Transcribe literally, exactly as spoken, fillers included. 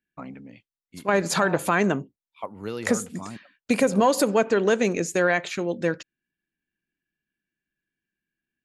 to me. That's why it's hard to find them. Really hard to find them. Because most of what they're living is their actual, their